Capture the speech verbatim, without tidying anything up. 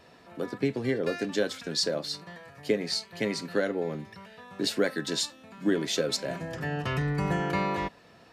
Let the people hear it. Let them judge for themselves. Kenny's, Kenny's incredible, and this record just really shows that.